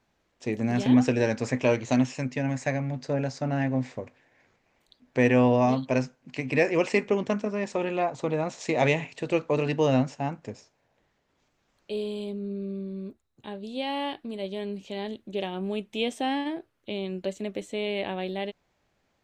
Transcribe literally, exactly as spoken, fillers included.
Sí, tienden a ser más ¿Ya? solitarios. Entonces, claro, quizá en ese sentido no me sacan mucho de la zona de confort. Pero ¿Ya? ah, para, que- quería igual seguir preguntándote sobre la sobre danza. Sí, habías hecho otro, otro tipo de danza antes. Em, había, mira, yo en general yo era muy tiesa, en- recién empecé a bailar